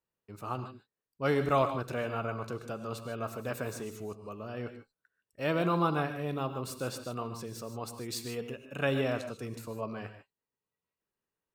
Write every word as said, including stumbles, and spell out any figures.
Inför han var ju bråk med tränaren och tyckte att de spelar för defensiv fotboll. Och är ju, även om han är en av de största någonsin så måste ju svid rejält att inte få vara med.